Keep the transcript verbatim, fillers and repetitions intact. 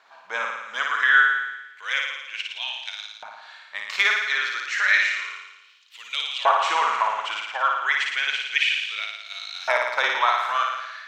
Been a member here forever, just a long time. And Kip is the treasurer for Noah's Ark Children's Home, which is part of Reach Missions that I, I have a table out front.